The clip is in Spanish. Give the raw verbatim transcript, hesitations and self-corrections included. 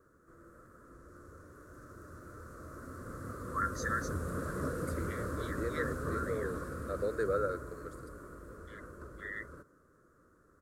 Sí, muy bien, entiendo a dónde va la conversación.